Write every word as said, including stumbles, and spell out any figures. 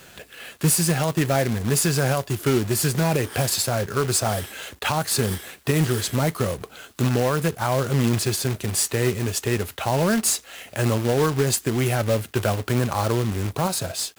This is a healthy vitamin. This is a healthy food. This is not a pesticide, herbicide, toxin, dangerous microbe. The more that our immune system can stay in a state of tolerance, and the lower risk that we have of developing an autoimmune process.